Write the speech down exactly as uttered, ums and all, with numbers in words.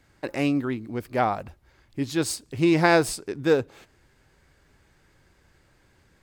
angry with God. He's just, he has the,